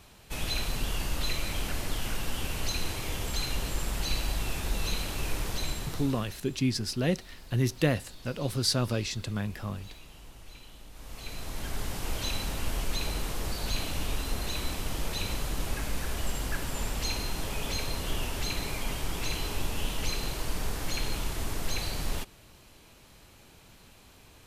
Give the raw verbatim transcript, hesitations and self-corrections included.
Life that Jesus led and his death that offers salvation to mankind.